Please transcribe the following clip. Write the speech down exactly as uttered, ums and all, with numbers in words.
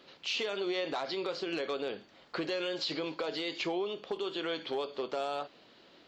취한 후에 낮은 것을 내거늘 그대는 지금까지 좋은 포도주를 두었도다.